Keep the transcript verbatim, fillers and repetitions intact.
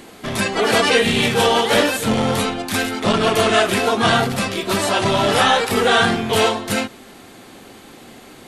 Pueblo querido del sur, con olor a rico mar y con sabor a Durango.